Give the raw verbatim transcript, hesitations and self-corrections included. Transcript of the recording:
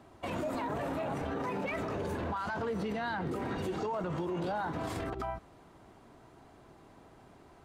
Mana kelincinya? Itu ada burungnya.